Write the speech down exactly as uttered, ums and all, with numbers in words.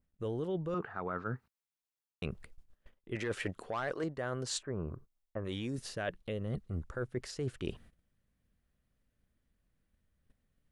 The little boat, however, sank. It drifted quietly down the stream, and the youth sat in it in perfect safety.